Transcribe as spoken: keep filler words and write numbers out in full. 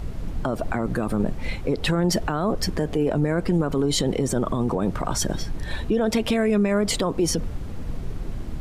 of our government. It turns out that the American Revolution is an ongoing process. You don't take care of your marriage, don't be surprised.